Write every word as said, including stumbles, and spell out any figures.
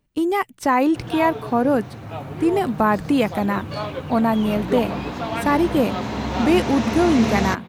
ᱤᱧᱟᱹᱜ child care ᱠᱷᱚᱨᱚᱪ ᱛᱤᱱᱟᱹᱜ ᱵᱟᱹᱲᱛᱤ ᱟᱠᱟᱱᱟ ᱚᱱᱟ ᱧᱮᱞᱛᱮ ᱥᱟᱹᱨᱤᱜᱮ ᱵᱮᱼᱩᱫᱽᱜᱟᱹᱣᱤᱧ ᱠᱟᱱᱟ ᱾